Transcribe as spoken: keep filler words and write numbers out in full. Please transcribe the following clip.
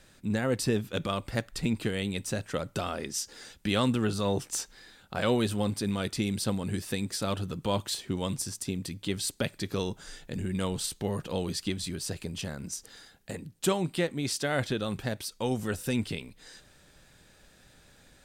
narrative about Pep tinkering, et cetera dies. Beyond the result, I always want in my team someone who thinks out of the box, who wants his team to give spectacle, and who knows sport always gives you a second chance. And don't get me started on Pep's overthinking.